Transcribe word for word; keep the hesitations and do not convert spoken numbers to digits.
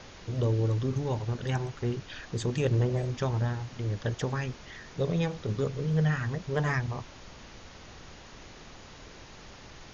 đầu đầu tư thu họ nó đem cái cái số tiền anh em cho người ta để người ta cho vay. Giống anh em tưởng tượng với ngân hàng đấy, ngân hàng nó